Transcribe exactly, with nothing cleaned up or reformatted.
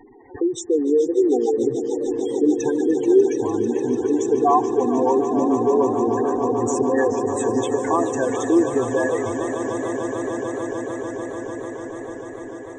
Preach the word of the Lord. We turned to Jerusalem and preached the gospel in Lord's name of William of the Samaritans. So just for context, who is your daddy?